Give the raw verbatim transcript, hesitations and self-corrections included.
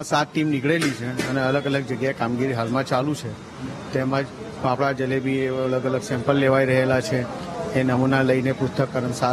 સાત ટીમ નીકળેલી છે અને અલગ અલગ જગ્યાએ કામગીરી હાલમાં ચાલુ છે. તેમજ ફાફડા જલેબી અલગ અલગ સેમ્પલ લેવાઈ રહેલા છે. એ નમૂના લઈને પૃથ્થકરણ